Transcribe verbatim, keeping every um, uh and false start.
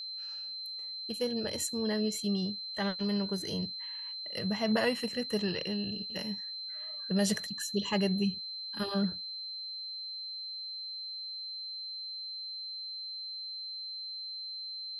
في فيلم اسمه ناو يو سي مي، اتعمل منه جزئين. بحب قوي فكرة ال ال الماجيك تريكس والحاجات دي. اه.